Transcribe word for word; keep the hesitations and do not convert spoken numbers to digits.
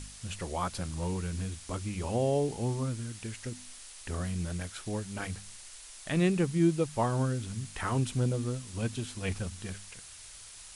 Mister Watson rode in his buggy all over their district during the next fortnight, and interviewed the farmers and townsmen of the legislative district.